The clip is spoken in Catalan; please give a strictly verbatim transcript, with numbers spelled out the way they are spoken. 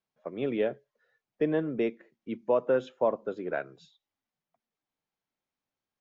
família tenen bec i potes fortes i grans.